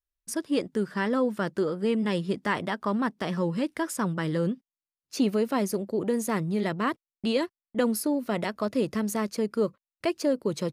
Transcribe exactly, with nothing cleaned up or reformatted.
xuất hiện từ khá lâu và tựa game này hiện tại đã có mặt tại hầu hết các sòng bài lớn. Chỉ với vài dụng cụ đơn giản như là bát, đĩa, đồng xu và đã có thể tham gia chơi cược, cách chơi của trò